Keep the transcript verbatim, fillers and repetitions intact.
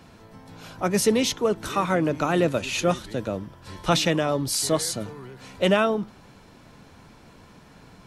Agus in iscuil cahar na gaiileh sreacht agam, tá sé nám sosa, in nám